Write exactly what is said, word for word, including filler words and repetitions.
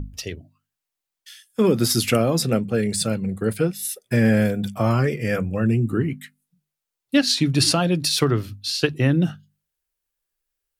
table. Hello, this is Giles, and I'm playing Simon Griffith, and I am learning Greek. Yes, you've decided to sort of sit in